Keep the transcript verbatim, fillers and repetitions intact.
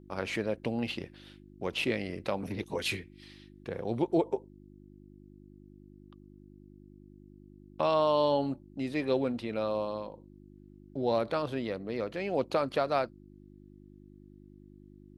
还学的东西，我建议到美国去。对，我不我我，嗯，你这个问题呢，我当时也没有，就因为我到加拿大